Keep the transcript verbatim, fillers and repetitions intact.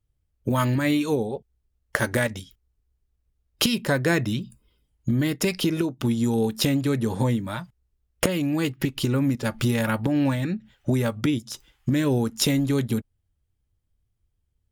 Wang Maio, Kagadi. Ki Kagadi, mete ki lupo yo Chenjo Johoima ka ing'wec pi kilomita pyera abong'wen wi abic me o Chenjo Jo